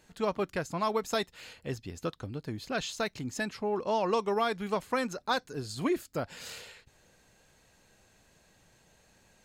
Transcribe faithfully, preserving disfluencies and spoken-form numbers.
to our podcast on our website, sbs.com.au slash cycling central, or log a ride with our friends at Zwift.